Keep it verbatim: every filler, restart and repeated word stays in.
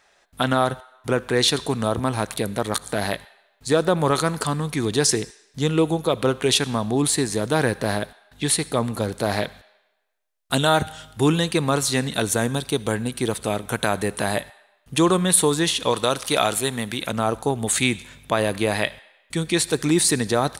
अनार blood pressure को normal हद के अंदर रखता है। ज़्यादा मुरगन खानों की वजह से जिन लोगों का ब्लड प्रेशर मामूल से ज़्यादा रहता है ये उसे कम करता है। अनार भूलने के मर्ज यानी अल्जाइमर के बढ़ने की रफ्तार घटा देता है। जोड़ों में सोजिश और दर्द के आर्जे में भी अनार को मुफीद पाया गया है, क्योंकि इस तकलीफ से निजात